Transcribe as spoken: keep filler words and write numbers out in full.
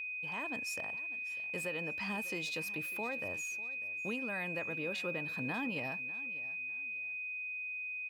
we haven't said is that in the passage just before this, we learned that Rabbi Yoshua ben Hanania